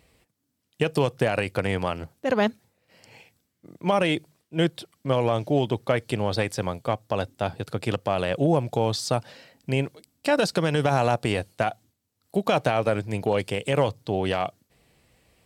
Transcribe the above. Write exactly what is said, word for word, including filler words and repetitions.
Ja tuottaja Riikka Nyman. Terve. Mari, nyt me ollaan kuultu kaikki nuo seitsemän kappaletta, jotka kilpailee U M K:ssa, niin käytäisikö me nyt vähän läpi, että kuka täältä nyt niinku oikein erottuu ja